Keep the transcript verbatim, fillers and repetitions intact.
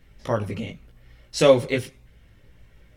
part of the game. So if